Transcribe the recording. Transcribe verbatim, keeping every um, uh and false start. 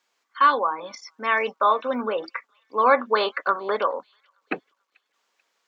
Hawise married Baldwin Wake, Lord Wake of Liddell.